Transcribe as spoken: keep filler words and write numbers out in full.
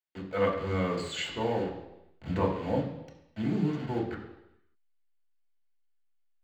существовал давно, ему нужно было